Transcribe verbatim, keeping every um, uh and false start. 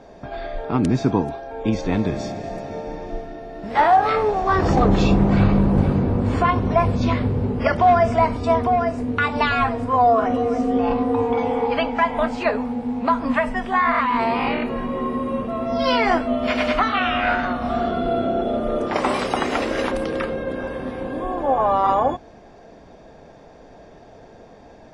Unmissable EastEnders. Oh, unfortunately. Frank left you, your boys left you, boys, and now Roy's left. You think Frank wants you? Mutton dressed as lamb? You cow! Oh.